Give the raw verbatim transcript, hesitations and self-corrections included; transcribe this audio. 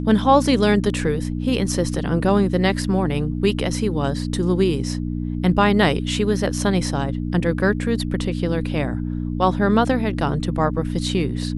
When Halsey learned the truth, he insisted on going the next morning, weak as he was, to Louise, and by night she was at Sunnyside, under Gertrude's particular care, while her mother had gone to Barbara Fitzhugh's.